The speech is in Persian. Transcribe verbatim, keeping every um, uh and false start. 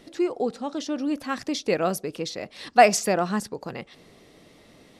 توی اتاقش رو روی تختش دراز بکشه و استراحت بکنه.